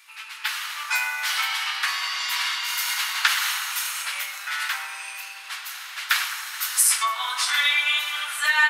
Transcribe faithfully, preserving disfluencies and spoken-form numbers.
Small dreams that